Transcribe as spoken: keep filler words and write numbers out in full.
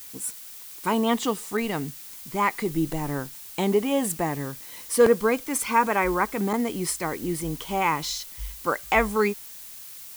Financial freedom, that could be better, and it is better. So to break this habit, I recommend that you start using cash for every